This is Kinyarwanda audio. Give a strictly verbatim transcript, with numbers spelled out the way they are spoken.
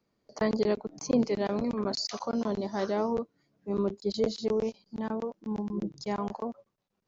atangira gutsindira amwe mu masoko none hari aho bimugejeje we n'abo mu muryango we